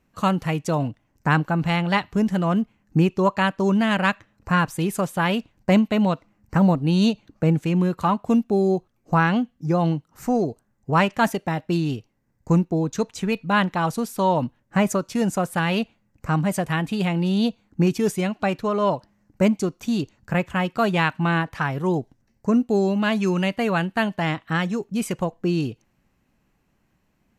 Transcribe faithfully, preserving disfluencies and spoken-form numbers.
คอนไทจงตามกำแพงและพื้นถนนมีตัวการ์ตูนน่ารักภาพสีสดใสเต็มไปหมดทั้งหมดนี้เป็นฝีมือของคุณปู่หวางยงฟู่วัยเก้าสิบแปดปีคุณปู่ชุบชีวิตบ้านเก่าทรุดโทรมให้สดชื่นสดใสทำให้สถานที่แห่งนี้มีชื่อเสียงไปทั่วโลกเป็นจุดที่ใครๆก็อยากมาถ่ายรูปคุณปู่มาอยู่ในไต้หวันตั้งแต่อายุยี่สิบหกปี